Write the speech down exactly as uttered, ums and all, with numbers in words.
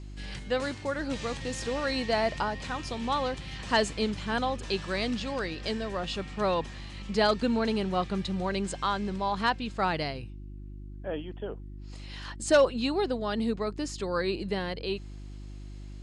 The reporter who broke this story that uh, Counsel Mueller has impaneled a grand jury in the Russia probe. Del, good morning and welcome to Mornings on the Mall. Happy Friday. Hey, you too. So you were the one who broke this story that a